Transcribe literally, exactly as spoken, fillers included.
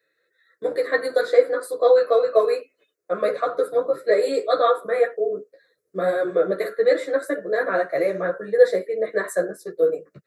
ممكن حد يفضل شايف نفسه قوي قوي قوي، اما يتحط في موقف تلاقيه اضعف ما يكون. ما, ما, ما تختبرش نفسك بناء على كلام، ما كلنا شايفين ان احنا احسن ناس في الدنيا.